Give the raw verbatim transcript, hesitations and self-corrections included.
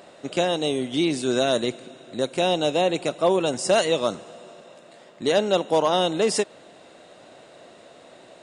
كان يجيز ذلك لكان ذلك قولا سائغا، لأن القرآن ليس